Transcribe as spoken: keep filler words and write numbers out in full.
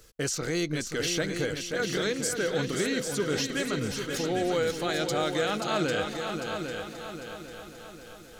Es regnet Geschenke. Er grinste und rief zu bestimmen: Frohe Feiertage an alle.